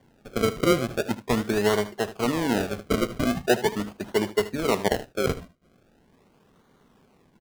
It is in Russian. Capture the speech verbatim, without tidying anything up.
Это требует дополнительного распространения опытных специалистов мира в